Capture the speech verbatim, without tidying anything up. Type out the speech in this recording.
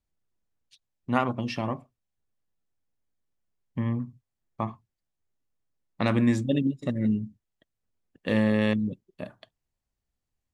لا، ما كانش يعرف. امم صح. انا بالنسبه لي مثلا، آه